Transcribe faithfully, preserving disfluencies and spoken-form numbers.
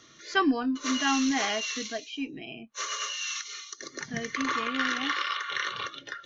someone from down there could like shoot me. So G G, I guess.